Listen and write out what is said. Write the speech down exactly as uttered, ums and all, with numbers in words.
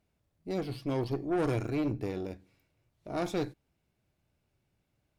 Jeesus nousi vuoren rinteelle ja asettui